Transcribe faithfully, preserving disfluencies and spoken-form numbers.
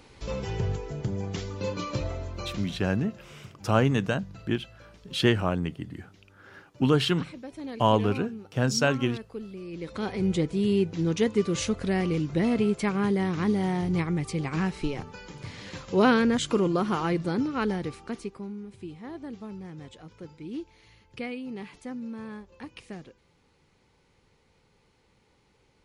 Geçmeyeceğini tayin eden bir şey haline geliyor. Ulaşım ağları kentsel gelişim. ونشكر الله أيضا على رفقتكم في هذا البرنامج الطبي كي نهتم أكثر